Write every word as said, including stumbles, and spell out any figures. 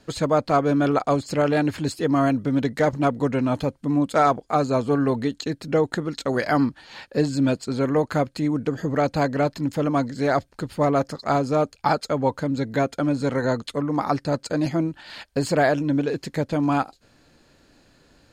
سبات بمل أستراليا فلسطينيين بمدقاف ناب قدناتات بموصاب أزازولو جيت دو كبل صويعم ازمت زلو كابتي ودب حبرات هاجرات نفلم أجزاء أف كفالات غازات عصبو كم زقات أمزر رقاقصولو معلتات أنيحن إسرائيل نملئت كتما